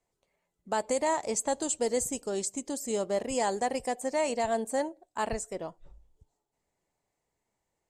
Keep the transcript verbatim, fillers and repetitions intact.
Batera estatus bereziko instituzio berria aldarrikatzera iragan zen, harrez gero.